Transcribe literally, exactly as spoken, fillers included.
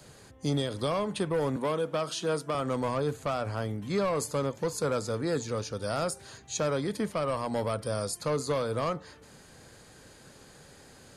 این اقدام که به عنوان بخشی از برنامه‌های فرهنگی آستان قدس رضوی اجرا شده است، شرایطی فراهم آورده است تا زائران